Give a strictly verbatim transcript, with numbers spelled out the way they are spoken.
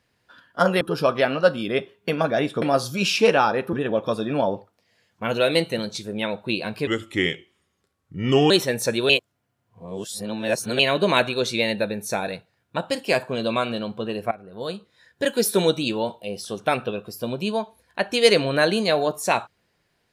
andremo tutto ciò che hanno da dire e magari scopriamo a sviscerare e scoprire qualcosa di nuovo. Ma naturalmente non ci fermiamo qui, anche perché noi senza di voi, se non me in automatico ci viene da pensare: ma perché alcune domande non potete farle voi? Per questo motivo, e soltanto per questo motivo, attiveremo una linea WhatsApp